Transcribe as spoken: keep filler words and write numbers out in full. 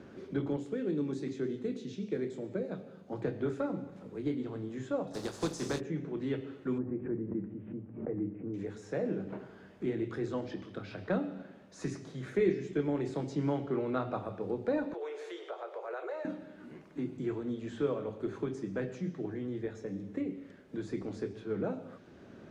de construire une homosexualité psychique avec son père en quête de femme. Vous voyez l'ironie du sort, c'est-à-dire Freud s'est battu pour dire l'homosexualité psychique, elle est universelle et elle est présente chez tout un chacun. C'est ce qui fait justement les sentiments que l'on a par rapport au père, pour une fille par rapport à la mère. Et ironie du sort, alors que Freud s'est battu pour l'universalité de ces concepts-là,